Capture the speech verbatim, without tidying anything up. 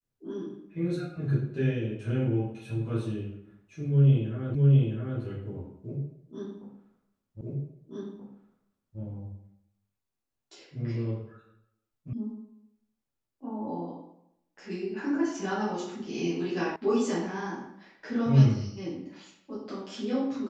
음. 행사는 그때 저녁 먹기 전까지 충분히 하면 충분히 하면 될 것 같고, 음. 어, 음. 어, 뭔가 음, 음. 어, 그 한 가지 제안하고 싶은 게 우리가 모이잖아. 그러면은 음, 어떤 기념품